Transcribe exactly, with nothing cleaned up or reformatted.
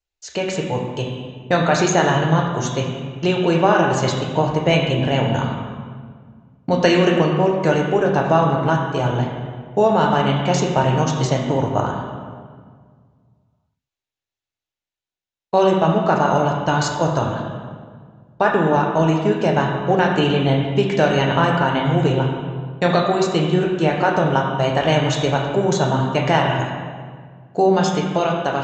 Skeksipurkki, jonka sisällä hän matkusti, liukui vaarallisesti kohti penkin reunaa. Mutta juuri kun purkki oli pudota vaunun lattialle, huomaavainen käsipari nosti sen turvaan. Olipa mukava olla taas kotona. Padua oli jykevä, punatiilinen, Victorian aikainen huvila, jonka kuistin jyrkkiä katonlappeita reunustivat kuusama ja kärhä. Kuumasti porottava